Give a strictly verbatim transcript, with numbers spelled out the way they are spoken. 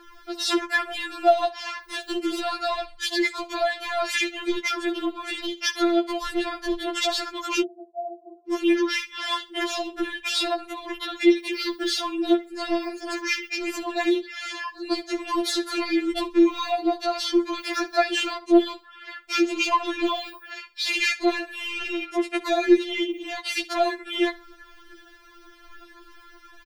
Odsyłka jedna, niedobijana, z tej kopalnia, średniowiecza wiadomowieniczka, bochnia, podczas ponieważ miał być zamknięta wielkie szopy sądowne, zaprzyczynione, na północy kraju to była woda słowonia tańsza, bo przedłużono ją z mieszkalni, podpiekalni i odwitalni.